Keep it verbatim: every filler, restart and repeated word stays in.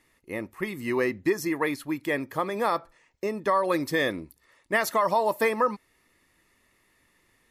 and preview a busy race weekend coming up in Darlington. NASCAR Hall of Famer